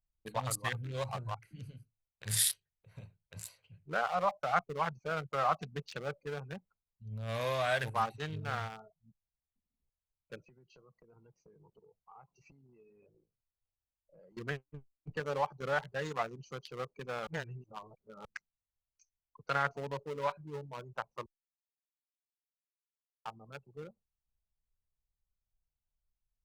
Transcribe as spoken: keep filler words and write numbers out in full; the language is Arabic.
واحد بس يا لوحدي ابني مش قاعد واحدة. لوحدي. لا رحت قعدت لوحدي فعلا، قعدت في بيت شباب كده هناك. اه عارف بيت وبعدين الشباب. آه، كان في بيت شباب كده هناك في مطروح، قعدت فيه آه، يومين كده لوحدي رايح جاي. بعدين شويه شباب كده يعني كنت انا قاعد في اوضه فوق لوحدي وهم قاعدين تحت في الحمامات وكده.